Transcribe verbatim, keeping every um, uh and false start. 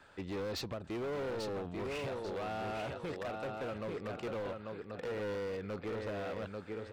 Yo ese partido, ese partido voy a jugar, voy a jugar cartas, pero no, no, cartas, quiero, pero no, no, eh, no quiero, eh, o sea, bueno, no quiero.